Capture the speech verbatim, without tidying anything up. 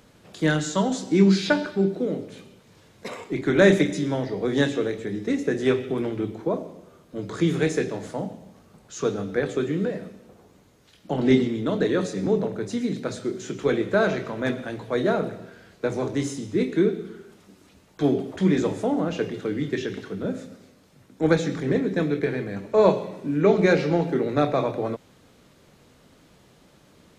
qui a un sens et où chaque mot compte. Et que là, effectivement, je reviens sur l'actualité, c'est-à-dire au nom de quoi on priverait cet enfant, soit d'un père, soit d'une mère. En éliminant d'ailleurs ces mots dans le Code civil, parce que ce toilettage est quand même incroyable d'avoir décidé que, pour tous les enfants, hein, chapitre huit et chapitre neuf, on va supprimer le terme de père et mère. Or, l'engagement que l'on a par rapport à